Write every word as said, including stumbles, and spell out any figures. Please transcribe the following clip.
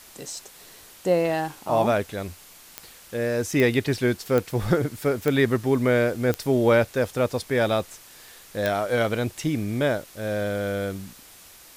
Det, ja. ja, verkligen. Eh, seger till slut för, två, för, för Liverpool med, med två ett efter att ha spelat eh, över en timme. Eh,